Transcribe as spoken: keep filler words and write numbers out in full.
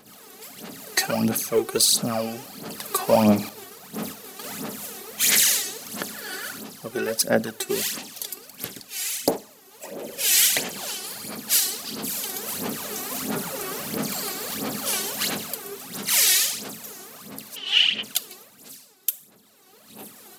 Come to focus now, the coin. Okay, let's add it to it.